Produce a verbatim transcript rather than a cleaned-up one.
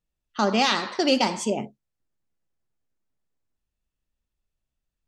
好的呀，特别感谢。